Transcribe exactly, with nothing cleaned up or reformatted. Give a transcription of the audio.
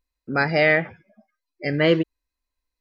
my hair, and maybe